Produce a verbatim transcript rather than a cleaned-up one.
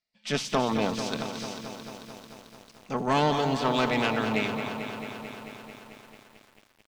Just don't miss it. The Romans are living under Nero.